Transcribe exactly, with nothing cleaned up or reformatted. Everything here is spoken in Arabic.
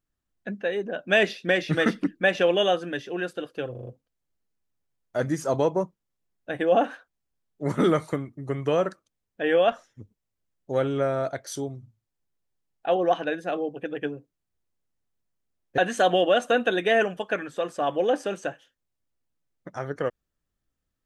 انت ايه ده؟ ماشي ماشي ماشي ماشي والله العظيم ماشي. قول يا اسطى الاختيارات. اديس ابابا ايوه. ولا جن- جندار ايوه. ولا اكسوم؟ اول واحده اديس ابابا كده كده. اديس ابابا يا اسطى، انت اللي جاهل ومفكر ان السؤال صعب، والله السؤال سهل. على فكره